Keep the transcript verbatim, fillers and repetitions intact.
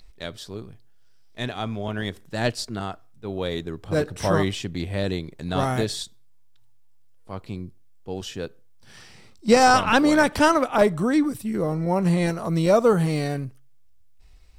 Absolutely. And I'm wondering if that's not the way the Republican that Party Trump, should be heading, and not right. this fucking bullshit. Yeah, I mean, way. I kind of I agree with you on one hand. On the other hand,